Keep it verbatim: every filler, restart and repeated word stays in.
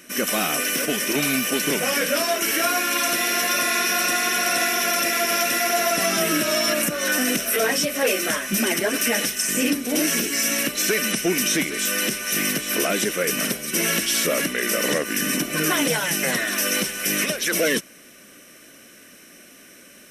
Cepat, putrum-putrum. Flash F M, Mallorca cent punt sis. cent punt sis. Flash F M, sa mega ràdio. Mallorca. Flash F M.